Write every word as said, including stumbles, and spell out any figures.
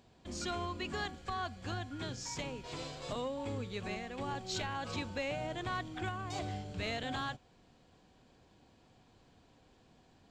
So be good for goodness sake. Oh, you better watch out, you better not cry, better not